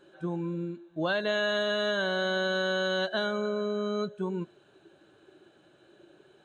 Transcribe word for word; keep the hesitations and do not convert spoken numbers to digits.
ولا أنتم